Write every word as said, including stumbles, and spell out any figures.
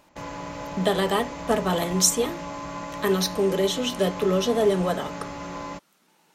Delegat per València en els Congressos de Tolosa de Llenguadoc.